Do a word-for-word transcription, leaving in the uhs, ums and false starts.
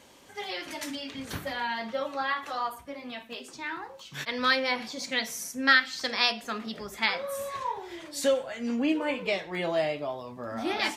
This video is going to be this uh, don't laugh or I'll spit in your face challenge. And Maiva's just going to smash some eggs on people's heads. So, and we might get real egg all over us. Yeah.